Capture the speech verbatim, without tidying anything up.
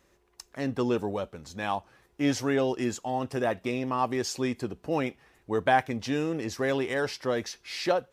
and deliver weapons. Now, Israel is on to that game, obviously, to the point where back in June, Israeli airstrikes shut